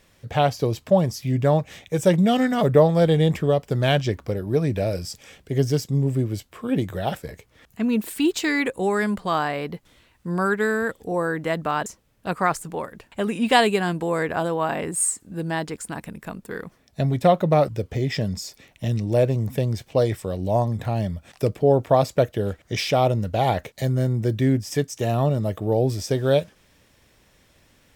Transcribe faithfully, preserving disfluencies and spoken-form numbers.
past those points, you don't, it's like, no, no, no, don't let it interrupt the magic. But it really does, because this movie was pretty graphic. I mean, featured or implied murder or dead bodies across the board. At least you got to get on board. Otherwise, the magic's not going to come through. And we talk about the patience and letting things play for a long time. The poor prospector is shot in the back, and then the dude sits down and like rolls a cigarette.